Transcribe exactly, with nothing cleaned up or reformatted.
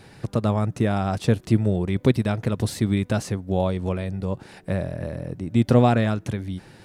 davanti a certi muri, poi ti dà anche la possibilità, se vuoi, volendo, eh, di, di trovare altre vie.